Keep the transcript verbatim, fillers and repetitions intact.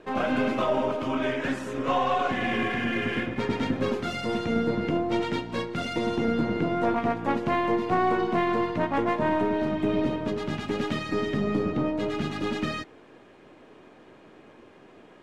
الموت لإسرائيل.